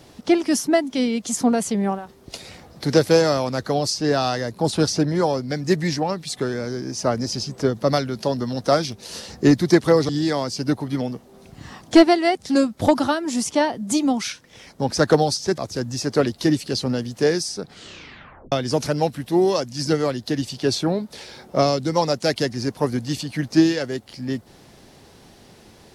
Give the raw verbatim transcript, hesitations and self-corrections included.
Quelques semaines qui sont là, ces murs-là. Tout à fait, on a commencé à construire ces murs même début juin puisque ça nécessite pas mal de temps de montage et tout est prêt aujourd'hui en ces deux Coupes du Monde. Quel va être le programme jusqu'à dimanche? Donc ça commence à partir de dix-sept heures les qualifications de la vitesse. Les entraînements plutôt, à dix-neuf heures les qualifications. Euh, demain on attaque avec les épreuves de difficulté avec les